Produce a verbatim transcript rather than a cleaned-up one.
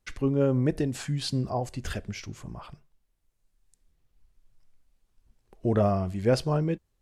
Sprünge mit den Füßen auf die Treppenstufe machen. Oder wie wäre es mal mit